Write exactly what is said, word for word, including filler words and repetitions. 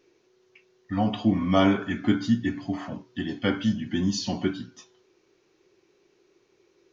L'antrum mâle est petit et profond, et les papilles du pénis sont petites.